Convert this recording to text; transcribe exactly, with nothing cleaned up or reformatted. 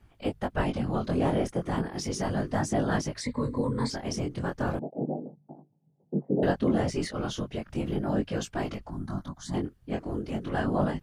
että päihdehuolto järjestetään sisällöltään sellaiseksi kuin kunnassa esiintyvä tarve. Yksilöllä tulee siis olla subjektiivinen oikeus päihdekuntoutukseen ja kuntien tulee huolehtia